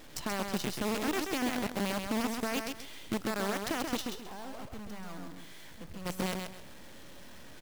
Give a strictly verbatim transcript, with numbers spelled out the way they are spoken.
erectile tissue. So we understand that with the male penis, right? You've got erectile tissue all up and down the penis. And